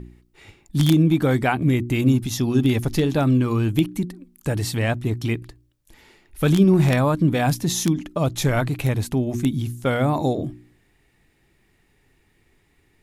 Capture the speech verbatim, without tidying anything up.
Lige inden vi går i gang med denne episode, vil jeg fortælle dig om noget vigtigt, der desværre bliver glemt. For lige nu hærger den værste sult- og tørkekatastrofe i fyrre år.